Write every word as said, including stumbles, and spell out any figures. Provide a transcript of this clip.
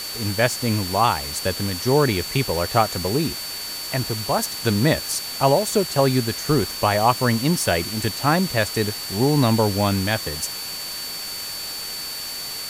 investing lies that the majority of people are taught to believe. And to bust the myths, I'll also tell you the truth by offering insight into time-tested rule number one methods